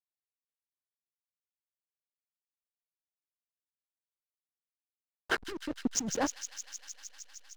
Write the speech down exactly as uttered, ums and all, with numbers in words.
진짜?